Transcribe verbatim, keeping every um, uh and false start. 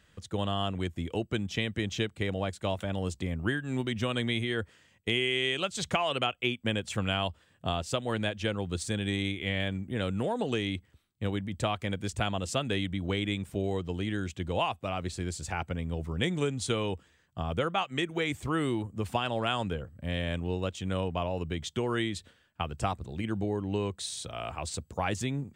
what's going on with the Open Championship. K M O X golf analyst Dan Reardon will be joining me here. Uh, let's just call it about eight minutes from now, uh, somewhere in that general vicinity. And, you know, normally, you know, we'd be talking at this time on a Sunday, you'd be waiting for the leaders to go off. But obviously this is happening over in England, so uh, they're about midway through the final round there. And we'll let you know about all the big stories, how the top of the leaderboard looks, uh, how surprising